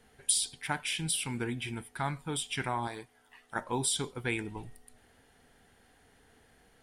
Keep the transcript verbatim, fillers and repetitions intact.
Attractions from the region of Campos Gerais are also available.